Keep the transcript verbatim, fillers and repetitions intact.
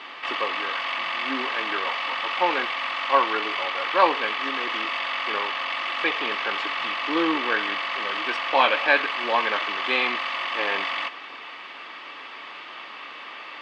It's about your, you and your opponent are really all that relevant. You may be, you know, thinking in terms of deep blue, where you, you know, you just plot ahead long enough in the game, and